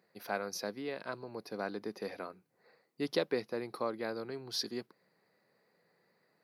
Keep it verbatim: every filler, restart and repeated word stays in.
این فرانسویه اما متولد تهران. یکی از بهترین کارگردانای موسیقی